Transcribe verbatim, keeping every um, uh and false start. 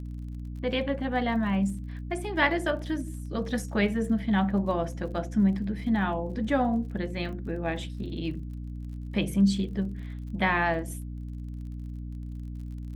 Daria pra trabalhar mais. Mas tem várias outras outras coisas no final que eu gosto. Eu gosto muito do final do Jon, por exemplo, eu acho que fez sentido. Das